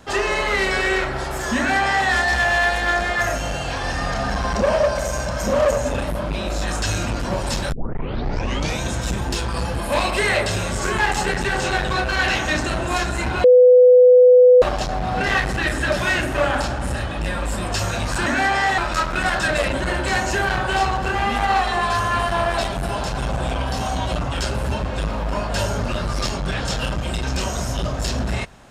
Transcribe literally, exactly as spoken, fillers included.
Окей, прячьте все, что так фонарики, чтобы вас не было. Прячьте все быстро. Все, попрятались, Дергачев до утра.